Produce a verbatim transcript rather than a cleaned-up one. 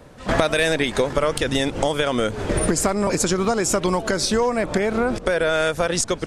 Padre Enrico, parrocchia di Envermeu. Quest'anno il sacerdotale è stata un'occasione per... Per uh, far riscoprire